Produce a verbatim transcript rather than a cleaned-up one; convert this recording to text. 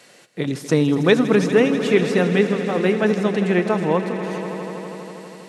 Eles têm o mesmo presidente, eles têm as mesmas leis, mas eles não têm direito a voto.